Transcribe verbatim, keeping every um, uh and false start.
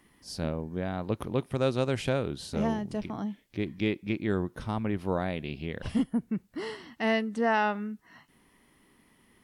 So yeah, look look for those other shows. So yeah, definitely. Get get get your comedy variety here. And um,